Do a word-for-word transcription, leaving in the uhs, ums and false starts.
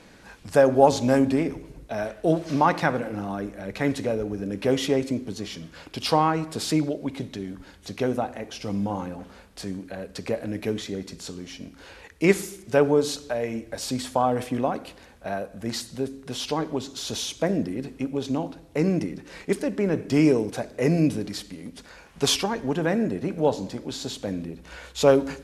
There was no deal. Uh, all, my cabinet and I uh, came together with a negotiating position to try to see what we could do to go that extra mile to, uh, to get a negotiated solution. If there was a, a ceasefire, if you like, uh, this, the, the strike was suspended, it was not ended. If there'd been a deal to end the dispute, the strike would have ended. It wasn't, it was suspended. So